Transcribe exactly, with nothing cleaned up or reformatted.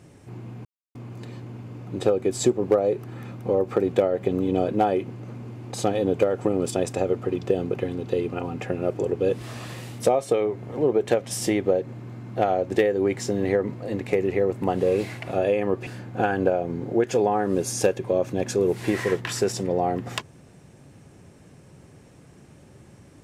until it gets super bright or pretty dark. And you know, at night, it's not in a dark room, it's nice to have it pretty dim, but during the day you might want to turn it up a little bit. It's also a little bit tough to see, but uh, the day of the week is in here, indicated here with Monday, uh, A M repeat, and um, which alarm is set to go off next, a little P for the persistent alarm.